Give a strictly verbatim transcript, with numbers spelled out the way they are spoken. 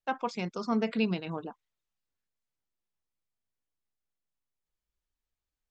por ciento son de crímenes, hola.